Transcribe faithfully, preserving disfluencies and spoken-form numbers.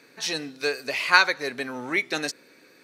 Imagine the, the havoc that had been wreaked on this